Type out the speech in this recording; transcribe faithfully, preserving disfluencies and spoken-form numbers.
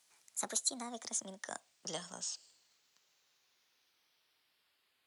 запусти навык разминка для глаз